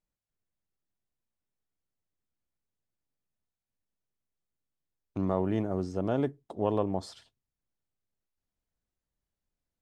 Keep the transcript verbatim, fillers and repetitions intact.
المقاولين او الزمالك ولا المصري؟